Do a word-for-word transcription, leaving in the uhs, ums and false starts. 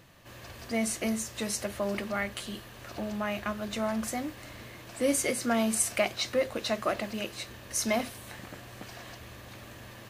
This is just a folder where I keep all my other drawings in. This is my sketchbook, which I got at W H Smith.